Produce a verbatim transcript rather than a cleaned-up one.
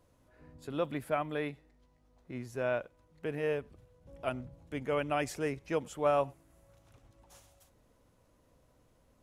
It's a lovely family. He's uh, been here and been going nicely, jumps well.